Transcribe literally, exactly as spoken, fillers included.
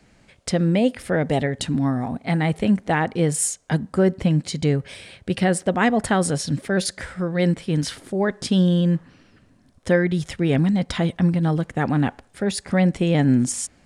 to make for a better tomorrow. And I think that is a good thing to do, because the Bible tells us in First Corinthians fourteen thirty-three, I'm going to type, I'm going to look that one up. First Corinthians